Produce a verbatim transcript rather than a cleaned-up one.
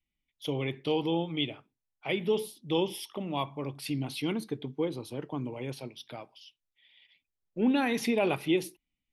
Sobre todo, mira, hay dos, dos como aproximaciones que tú puedes hacer cuando vayas a Los Cabos. Una es ir a la fiesta.